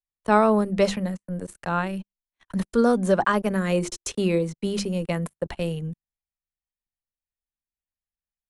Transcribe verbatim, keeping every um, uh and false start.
sorrow and bitterness in the sky, and floods of agonized tears beating against the pane.